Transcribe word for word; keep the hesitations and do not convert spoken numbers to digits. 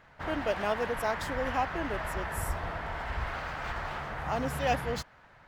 But now that it's actually happened, it's it's honestly, I feel